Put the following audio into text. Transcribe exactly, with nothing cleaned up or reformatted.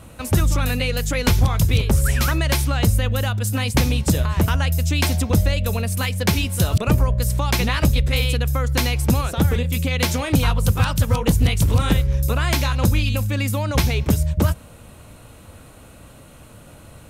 I'm still trying to nail a trailer park bitch. I met a slut and said, what up, it's nice to meet ya. I like to treat you to a Fago and a slice of pizza, but I'm broke as fuck and I don't get paid till the first of next month. But if you care to join me, I was about to roll this next blunt, but I ain't got no weed, no Phillies or no papers. Plus